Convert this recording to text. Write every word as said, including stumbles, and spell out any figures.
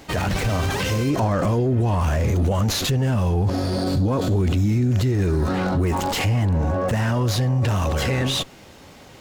dot com. K R O Y wants to know, what would you do with ten thousand dollars?